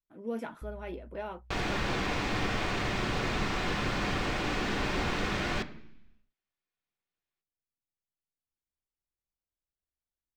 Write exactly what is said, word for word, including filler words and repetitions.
如果想喝的话也不要。